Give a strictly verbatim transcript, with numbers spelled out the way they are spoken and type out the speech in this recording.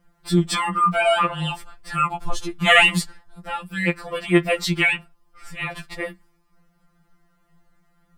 To Turbo Battle of Turbo Pushkin Games about Vehicle Adventure Game, three out of ten.